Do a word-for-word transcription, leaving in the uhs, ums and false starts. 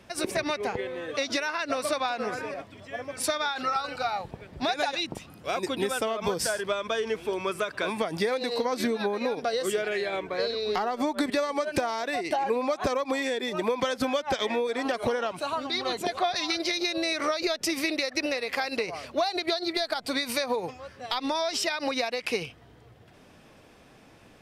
Ufite mota egera hano sobanura sobanura ngaho mota biti bakunye abamotari bambaye uniform z'akazi umva ngiye ndi kubaza uyu muntu uyarayambaye aravuga ibyo abamotari ni umumotari wo muyiherinye mumbareze umota umurinya akoreramo mbibutse ko iyi ngiyi ni Royal T V ndiye dimwerekande wende ibyo ngibyo ka tubiveho amoshya muyareke